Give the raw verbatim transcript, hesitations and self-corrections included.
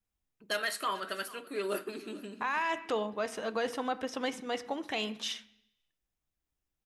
Tá mais calma, tá mais tranquila. Ah, tô. Agora, agora eu sou uma pessoa mais, mais contente.